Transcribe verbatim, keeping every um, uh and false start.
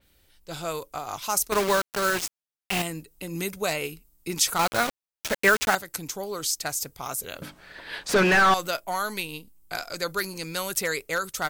the ho- uh, hospital workers, and in Midway in Chicago, air traffic controllers tested positive. So now the Army, uh, they're bringing in military air traffic